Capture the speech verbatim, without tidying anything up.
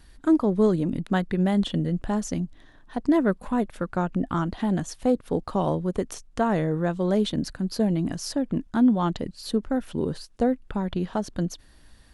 Uncle William, it might be mentioned in passing, had never quite forgotten Aunt Hannah's fateful call with its dire revelations concerning a certain unwanted, superfluous third-party husband's